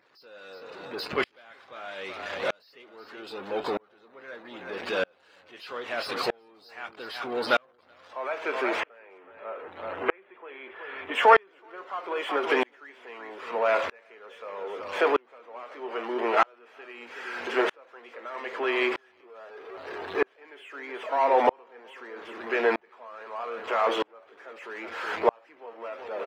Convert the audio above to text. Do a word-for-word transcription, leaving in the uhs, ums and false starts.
this pushback by uh, state workers and local workers. What did I read? That uh, Detroit has to close half their schools now? Oh, that's just insane. Uh, uh, basically, Detroit, their population has been decreasing for the last decade or so, simply because a lot of people have been moving out of the city. It's been suffering economically. Uh, its industry, its automotive industry has been in decline. A lot of the jobs have left the country. A lot of people have left uh,